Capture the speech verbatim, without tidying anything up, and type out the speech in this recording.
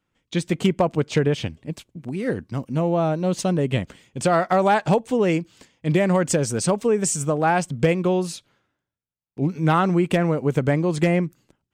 just to keep up with tradition. It's weird. No, no, uh, no Sunday game. It's our our la- hopefully, and Dan Hort says this. Hopefully, this is the last Bengals non-weekend with, with a Bengals game